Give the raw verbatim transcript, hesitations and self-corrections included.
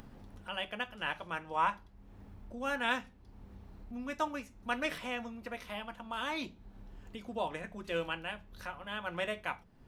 อะไรกันนักหนากับมันวะกูว่านะมึงไม่ต้องไปมันไม่แคร์มึงจะไปแคร์มันทำไมนี่กูบอกเลยถ้ากูเจอมันนะคราวหน้ามันไม่ได้กลับ